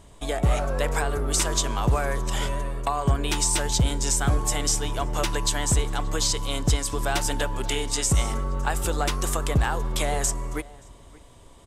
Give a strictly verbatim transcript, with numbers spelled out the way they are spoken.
Yeah, they probably researching my worth. All on these search engines, simultaneously on public transit. I'm pushing engines with vowels and double digits, and I feel like the fucking outcast.